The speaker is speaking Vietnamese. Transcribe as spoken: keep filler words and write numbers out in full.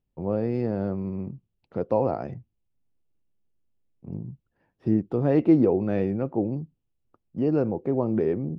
với um, khởi tố lại. Ừ. Thì tôi thấy cái vụ này nó cũng dấy lên một cái quan điểm